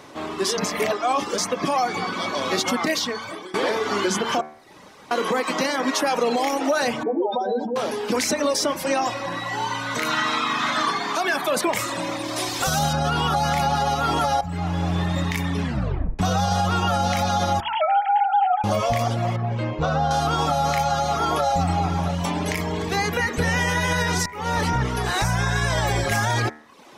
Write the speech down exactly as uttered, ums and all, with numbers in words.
This is it's the part. It's tradition. It's the part. How to break it down. We traveled a long way. Can we sing a little something for y'all? Help me out, fellas. Come on. Oh, oh, oh, oh, baby, that's what I like.